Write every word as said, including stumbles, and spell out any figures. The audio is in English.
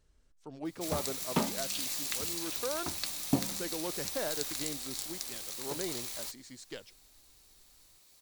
from week eleven of the S E C. When we return, we'll take a look ahead at the games this weekend of the remaining S E C schedule.